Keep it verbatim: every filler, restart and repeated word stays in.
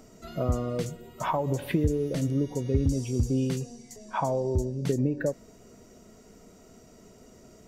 uh, how the feel and look of the image will be, how the makeup